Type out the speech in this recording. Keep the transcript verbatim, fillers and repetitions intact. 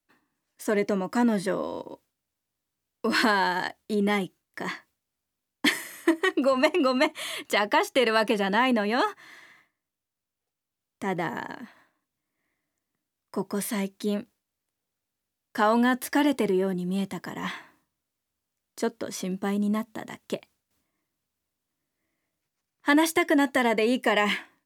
それとも彼女はいないか。ごめんごめん、茶化してるわけじゃないのよ。ただここ最近顔が疲れてるように見えたからちょっと心配になっただけ。話したくなったらでいいから